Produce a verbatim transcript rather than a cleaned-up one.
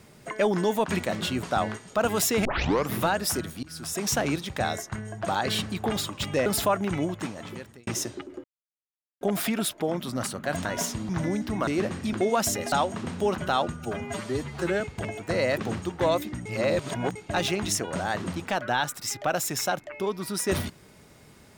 É o novo aplicativo Tal, para você realizar vários serviços sem sair de casa. Baixe e consulte dez. Transforme multa em advertência. Confira os pontos na sua cartaz, muito mais, e ou acesse ao portal ponto detran ponto d f ponto gov ponto b r. Agende seu horário e cadastre-se para acessar todos os serviços.